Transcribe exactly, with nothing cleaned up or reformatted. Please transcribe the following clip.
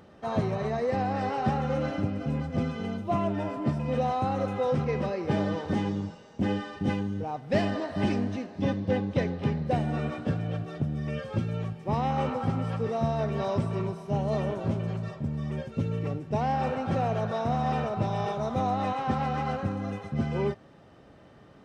Ai, ai, ai, ai, vamos misturar polca e baião, pra ver no fim de tudo o que é que dá. Vamos misturar nossa emoção, cantar, brincar, amar, amar, amar.